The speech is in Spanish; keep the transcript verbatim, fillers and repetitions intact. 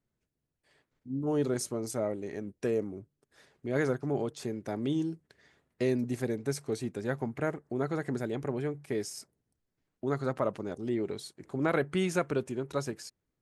Muy responsable en Temu. Me iba a gastar como ochenta mil en diferentes cositas. Iba a comprar una cosa que me salía en promoción, que es una cosa para poner libros. Como una repisa, pero tiene otra sección.